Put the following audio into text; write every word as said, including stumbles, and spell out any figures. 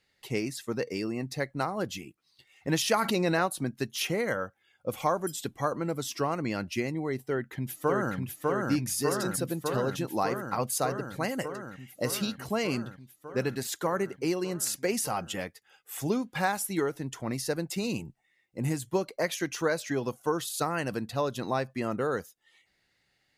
case for the alien technology. In a shocking announcement, the chair of Harvard's Department of Astronomy on January third confirmed, confirmed the existence confirmed, of intelligent confirmed, life outside confirmed, the planet, confirmed, as he claimed confirmed, that a discarded alien space object flew past the Earth in twenty seventeen. In his book, Extraterrestrial, The First Sign of Intelligent Life Beyond Earth,